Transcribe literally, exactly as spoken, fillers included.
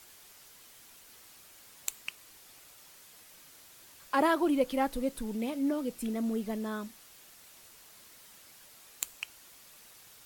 Aragũrire kĩratũ gĩtune no gĩtine mũigana.